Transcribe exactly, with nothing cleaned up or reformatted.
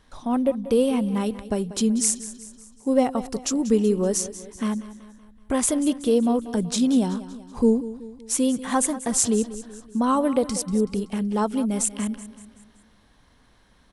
haunted day and night by jinns who were of the true believers, and presently came out a jinniyah who, seeing Hasan asleep, marveled at his beauty and loveliness and